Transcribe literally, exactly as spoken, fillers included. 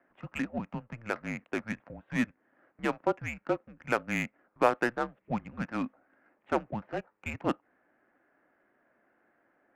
trước lễ hội tôn vinh làng nghề tại huyện Phú Xuyên, nhằm phát huy các làng nghề và tài năng của những người thợ. Trong cuốn sách Kỹ thuật